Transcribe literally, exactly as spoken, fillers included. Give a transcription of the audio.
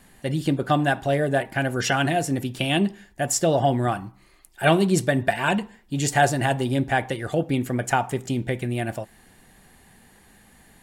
that he can become that player that kind of Rashawn has. And if he can, that's still a home run. I don't think he's been bad. He just hasn't had the impact that you're hoping from a top fifteen pick in the N F L.